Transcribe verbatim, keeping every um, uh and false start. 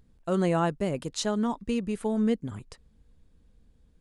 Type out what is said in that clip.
Only I beg it shall not be before midnight."